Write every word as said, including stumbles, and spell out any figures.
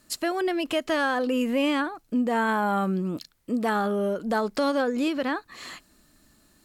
Es veu una miqueta la idea de, del, del to del llibre